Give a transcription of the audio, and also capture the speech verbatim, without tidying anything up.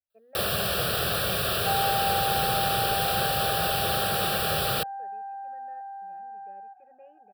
പ്രതീക്ഷിക്കുമെന്ന് ഞാൻ വിചാരിച്ചിരുന്നേയില്ല.